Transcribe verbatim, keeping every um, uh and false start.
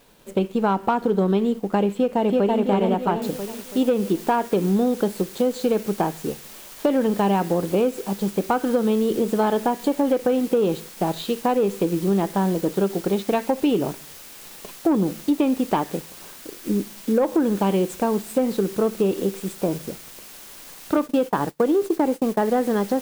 perspectiva a patru domenii cu care fiecare, fiecare părinte are de-a face: identitate, muncă, succes și reputație. Felul în care abordezi aceste patru domenii îți va arăta ce fel de părinte ești, dar și care este viziunea ta în legătură cu creșterea copiilor. unu. Identitate. Locul în care îți cauți sensul propriei existențe. Proprietar. Părinții care se încadrează în această